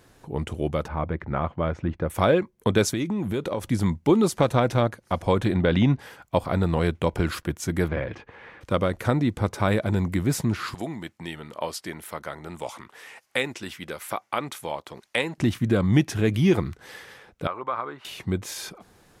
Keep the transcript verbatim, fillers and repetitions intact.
Grund Robert Habeck nachweislich der Fall. Und deswegen wird auf diesem Bundesparteitag ab heute in Berlin auch eine neue Doppelspitze gewählt. Dabei kann die Partei einen gewissen Schwung mitnehmen aus den vergangenen Wochen. Endlich wieder Verantwortung, endlich wieder mitregieren. Darüber habe ich mit